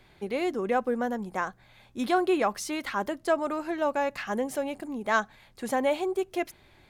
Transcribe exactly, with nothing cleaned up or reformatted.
를 노려볼 만합니다. 이 경기 역시 다득점으로 흘러갈 가능성이 큽니다. 두산의 핸디캡